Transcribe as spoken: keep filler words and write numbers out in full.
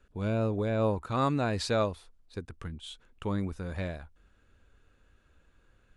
"Well, well, calm thyself," said the prince, toying with her hair.